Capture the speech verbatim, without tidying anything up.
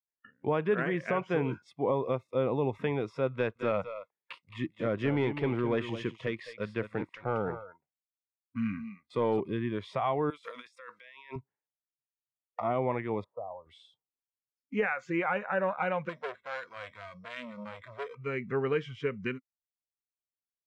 Well, I did right? read something, a, a little thing that said that uh, J uh, Jimmy and Kim's relationship takes a different turn. Hmm. So it either sours or they start banging. I want to go with sours. Yeah, see, I, I don't I don't think they start like uh, banging like the, the the relationship didn't